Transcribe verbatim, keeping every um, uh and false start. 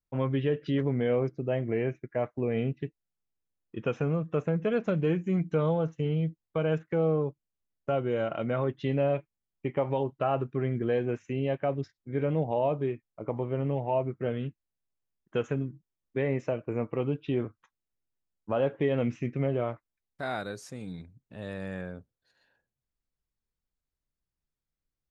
como objetivo meu estudar inglês, ficar fluente. E tá sendo, tá sendo interessante. Desde então, assim, parece que eu, sabe, a, a minha rotina fica voltada pro inglês, assim, e acabo virando um hobby, acabou virando um hobby pra mim. Tá sendo bem, sabe, tá sendo produtivo. Vale a pena, me sinto melhor. Cara, assim, é,